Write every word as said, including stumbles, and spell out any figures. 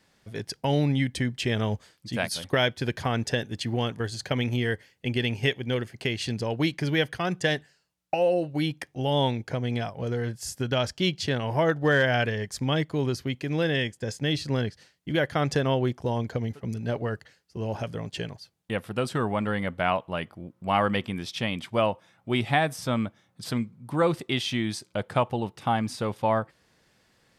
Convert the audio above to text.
its own YouTube channel, so exactly. you can subscribe to the content that you want versus coming here and getting hit with notifications all week, because we have content all week long coming out, whether it's the DOS Geek channel, Hardware Addicts, Michael This Week in Linux, Destination Linux. You got content all week long coming from the network, so they'll all have their own channels. Yeah, for those who are wondering about like why we're making this change, well, we had some some growth issues a couple of times so far.